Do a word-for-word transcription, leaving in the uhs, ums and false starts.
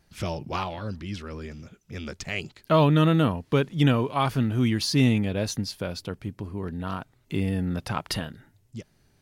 felt, wow, R and B's really in the in the tank. Oh, no, no, no. But, you know, often who you're seeing at Essence Fest are people who are not in the top ten. Yeah.